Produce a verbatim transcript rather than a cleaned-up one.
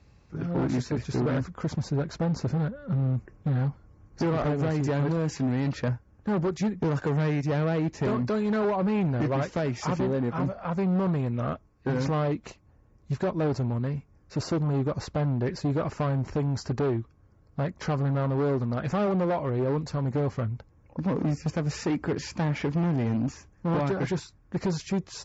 No, it's just, just about Christmas is expensive, isn't it? And, you know... You're like a radio mercenary, ain't you? No, but you... You're like a radio A-team. Don't, don't you know what I mean, though? You'd like, face having, if having, having money in that, yeah. It's like, you've got loads of money, so suddenly you've got to spend it, so you've got to find things to do. Like, travelling around the world and that. If I won the lottery, I wouldn't tell my girlfriend. What, you just have a secret stash of millions? No, like I just... Because she'd